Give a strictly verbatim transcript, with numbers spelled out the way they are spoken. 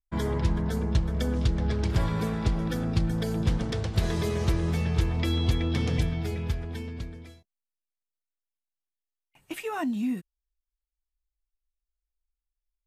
If you are new